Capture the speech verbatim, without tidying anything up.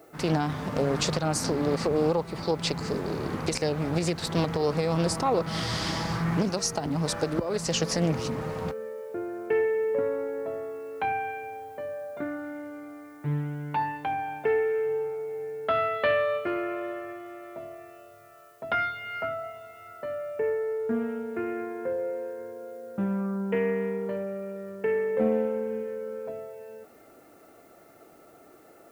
Дитина, чотирнадцять років хлопчик, після візиту стоматолога його не стало. Ми до останнього сподівалися, що це не він.